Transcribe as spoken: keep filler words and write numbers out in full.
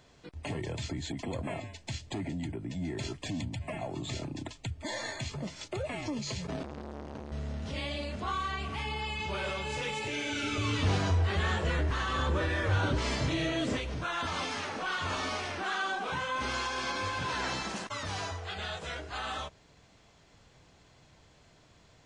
K S B C Club app, taking you to the year two thousand. The Space Station. K Y A twelve sixty. Another hour of music power. Power, power. Another hour.